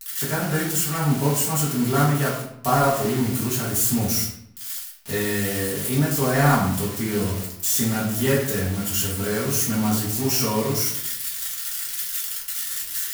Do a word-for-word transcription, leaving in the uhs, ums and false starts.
σε κάθε περίπτωση πρέπει να έχουμε υπόψη μας ότι μιλάμε για πάρα πολύ μικρούς αριθμούς. Ε, είναι το ΕΑΜ το οποίο συναντιέται με τους Εβραίους με μαζικούς όρους